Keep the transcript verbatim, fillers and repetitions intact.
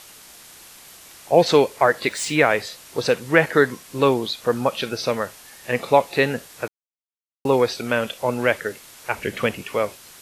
Also, Arctic sea ice was at record lows for much of the summer and clocked in at the lowest amount on record after twenty twelve.